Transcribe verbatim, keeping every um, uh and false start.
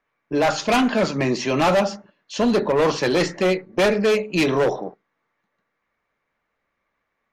Las franjas mencionadas son de color celeste, verde y rojo.